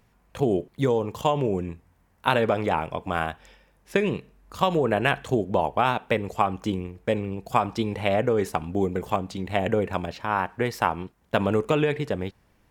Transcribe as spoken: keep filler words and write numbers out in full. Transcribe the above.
ถูกโยนข้อมูลอะไรบางอย่างออกมาซึ่งข้อมูลนั้นนะถูกบอกว่าเป็นความจริงเป็นความจริงแท้โดยสมบูรณ์เป็นความจริงแท้โดยธรรมชาติด้วยซ้ำแต่มนุษย์ก็เลือกที่จะไม่